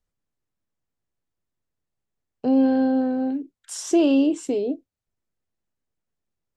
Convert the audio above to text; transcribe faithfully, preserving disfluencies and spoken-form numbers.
Mm, sí, sí.